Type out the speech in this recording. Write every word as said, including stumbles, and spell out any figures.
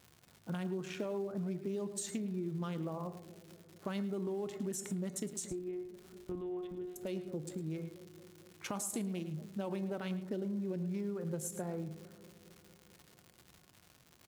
And I will show and reveal to you my love, for I am the Lord who is committed to you, the Lord who is faithful to you. Trust in me, knowing that I am filling you anew in this day.